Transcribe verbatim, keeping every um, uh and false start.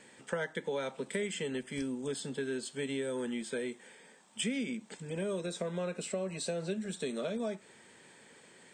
Practical application, if you listen to this video and you say, gee, you know, this harmonic astrology sounds interesting, I like